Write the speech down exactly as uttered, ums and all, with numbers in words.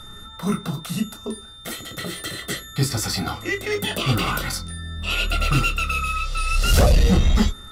Por poquito. ¿Qué estás haciendo? No lo hagas.